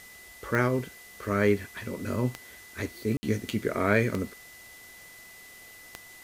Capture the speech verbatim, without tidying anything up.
proud, pride, I don't know. I think you have to keep your eye on the